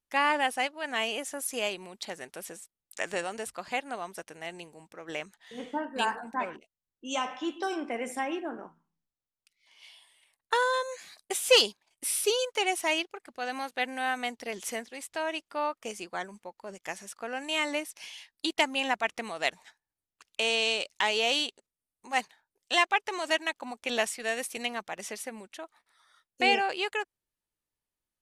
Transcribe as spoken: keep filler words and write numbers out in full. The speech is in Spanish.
caras, hay, bueno, hay, eso sí hay muchas, entonces, de de dónde escoger no vamos a tener ningún problema, Esa es la, o ningún sea, problema. ¿y a Quito interesa ir o no? Sí, sí interesa ir porque podemos ver nuevamente el centro histórico, que es igual un poco de casas coloniales, y también la parte moderna. Eh, ahí hay, bueno, la parte moderna como que las ciudades tienden a parecerse mucho, Sí, pero yo creo